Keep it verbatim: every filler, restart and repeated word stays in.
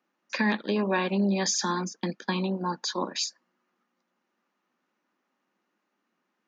Currently writing new songs and planning more tours.